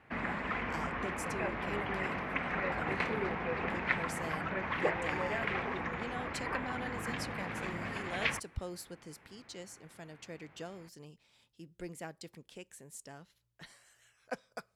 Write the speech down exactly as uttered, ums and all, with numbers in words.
good student, good kid, good person, good dad. You know, check him out on his Instagram. So he loves to post with his peaches in front of Trader Joe's, and he, he brings out different kicks and stuff.